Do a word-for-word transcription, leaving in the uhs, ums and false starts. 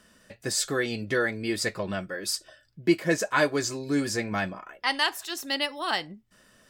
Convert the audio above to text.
at the screen during musical numbers because I was losing my mind. And that's just minute one.